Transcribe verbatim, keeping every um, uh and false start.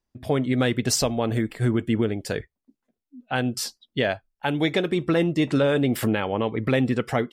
point you maybe to someone who who would be willing to. And yeah, and we're going to be blended learning from now on, aren't we? Blended approach